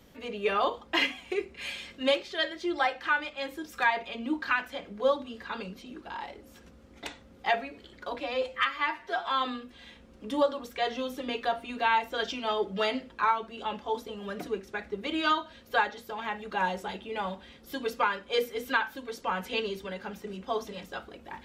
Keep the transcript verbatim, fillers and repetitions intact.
video. Make sure that you like, comment, and subscribe, and new content will be coming to you guys every week. Okay, I have to um do a little schedule to make up for you guys so that you know when I'll be on um, posting and when to expect the video, so I just don't have you guys like, you know, super spon it's it's not super spontaneous when it comes to me posting and stuff like that.